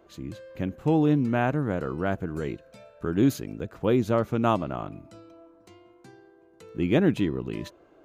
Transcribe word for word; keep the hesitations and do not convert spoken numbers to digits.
galaxies can pull in matter at a rapid rate, producing the quasar phenomenon. The energy released